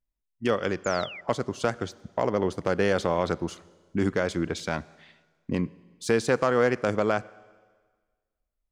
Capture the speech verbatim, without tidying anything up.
Joo, eli tämä asetus sähköisistä palveluista tai D S A-asetus lyhykäisyydessään, niin se, se tarjoaa erittäin hyvän lähtökohdan